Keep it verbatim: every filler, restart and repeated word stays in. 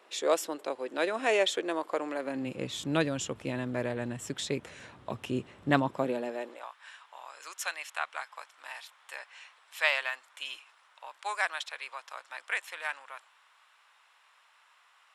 És ő azt mondta, hogy nagyon helyes, hogy nem akarom levenni, és nagyon sok ilyen emberre lenne szükség, aki nem akarja levenni a, az utcanévtáblákat, mert feljelenti a polgármesteri hivatalt, meg Bredfélián urat,